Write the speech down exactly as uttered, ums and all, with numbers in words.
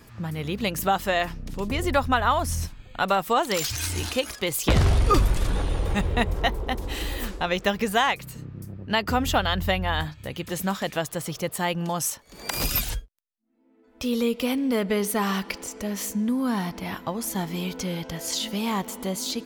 Meine Lieblingswaffe. Probier sie doch mal aus. Aber Vorsicht, sie kickt ein bisschen. Habe ich doch gesagt. Na komm schon, Anfänger. Da gibt es noch etwas, das ich dir zeigen muss. Die Legende besagt, dass nur der Auserwählte das Schwert des Schicksals